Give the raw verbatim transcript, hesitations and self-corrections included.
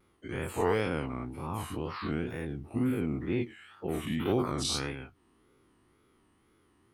Wir feuern einfach so schnell einen grünen Weg auf die Druckanzeige.